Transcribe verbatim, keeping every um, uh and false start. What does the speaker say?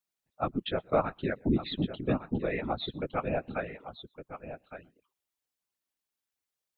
Abu Ja'far à qui la conviction qu'Ibn Qubayr se préparait à trahir, à se préparer à trahir.